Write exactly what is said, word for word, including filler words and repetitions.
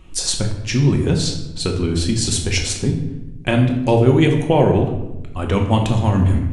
"Suspect Julius," said Lucy suspiciously, "and although we have quarrelled, I don't want to harm him."